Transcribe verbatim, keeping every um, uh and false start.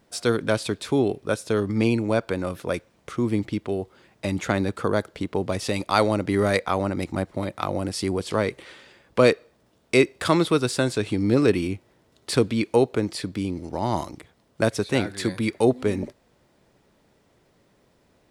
That's their, that's their tool. That's their main weapon of like proving people and trying to correct people by saying, I want to be right. I want to make my point. I want to see what's right. But it comes with a sense of humility to be open to being wrong. That's the thing, to be open.